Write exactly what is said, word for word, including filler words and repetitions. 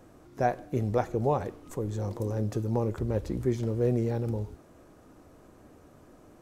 that in black and white, for example, and to the monochromatic vision of any animal.